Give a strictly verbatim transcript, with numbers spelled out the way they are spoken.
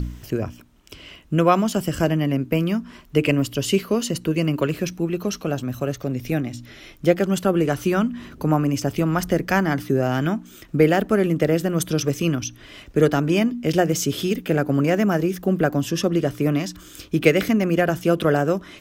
ciudad. No vamos a cejar en el empeño de que nuestros hijos estudien en colegios públicos con las mejores condiciones, ya que es nuestra obligación, como administración más cercana al ciudadano, velar por el interés de nuestros vecinos, pero también es la de exigir que la Comunidad de Madrid cumpla con sus obligaciones y que dejen de mirar hacia otro lado